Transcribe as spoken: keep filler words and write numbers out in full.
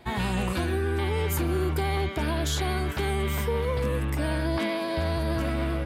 宽容足够把伤痕覆盖。